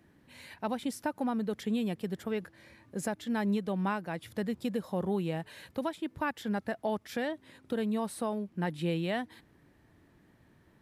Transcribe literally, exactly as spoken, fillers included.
A właśnie z taką mamy do czynienia, kiedy człowiek zaczyna niedomagać, wtedy kiedy choruje, to właśnie patrzy na te oczy, które niosą nadzieję,